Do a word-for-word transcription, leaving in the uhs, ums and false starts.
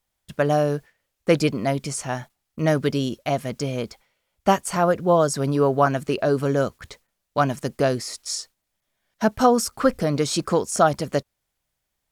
below. They didn't notice her. Nobody ever did. That's how it was when you were one of the overlooked, one of the ghosts. Her pulse quickened as she caught sight of the